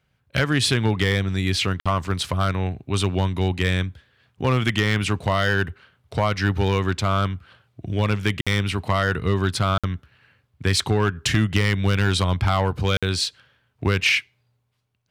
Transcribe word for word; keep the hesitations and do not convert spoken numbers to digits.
Every single game in the Eastern Conference Final was a one-goal game. One of the games required quadruple overtime. One of the games required overtime. They scored two game winners on power plays, which